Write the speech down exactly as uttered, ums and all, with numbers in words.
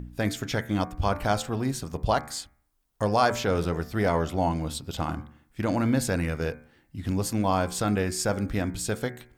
Thanks for checking out the podcast release of The Plex. Our live show is over three hours long most of the time. If you don't want to miss any of it, you can listen live Sundays, seven p.m. Pacific,